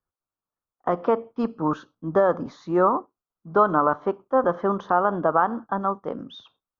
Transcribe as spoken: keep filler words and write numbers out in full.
Aquest tipus d'edició dóna l'efecte de fer un salt endavant en el temps.